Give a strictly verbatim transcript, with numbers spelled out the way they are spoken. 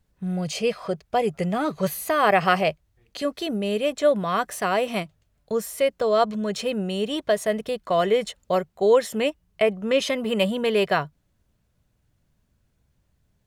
मुझे खुद पर इतना गुस्सा आ रहा है क्योंकि मेरे जो मार्क्स आए हैं, उससे तो अब मुझे मेरी पसंद के कॉलेज और कोर्स में एडमिशन भी नहीं मिलेगा।